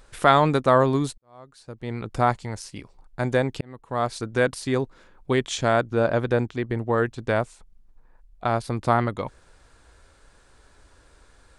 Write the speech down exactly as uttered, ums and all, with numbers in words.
found that our loose dogs had been attacking a seal, and then came across a dead seal which had uh, evidently been worried to death uh, some time ago.